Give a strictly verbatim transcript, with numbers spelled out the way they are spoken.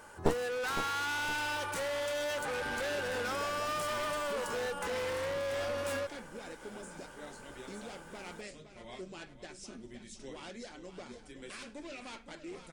They like every minute of the day. Will be destroyed.